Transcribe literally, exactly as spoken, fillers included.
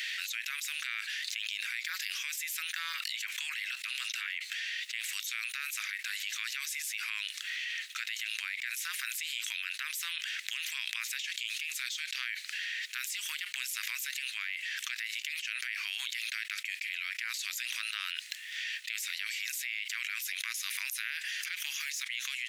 最擔心嘅仍然係家庭開支增加以及高利率等問題，應付賬單就係第二個優先事項。佢哋認為近三分之二國民擔心本國或者出現經濟衰退，但超過一半受訪者認為佢哋已經準備好應對突如其來嘅財政困難。調查又顯示有兩成八受訪者喺過去十二個月